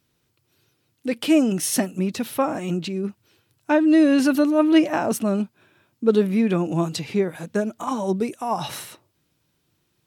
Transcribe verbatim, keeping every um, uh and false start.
The king sent me to find you. I've news of the lovely Aslan, but if you don't want to hear it, then I'll be off."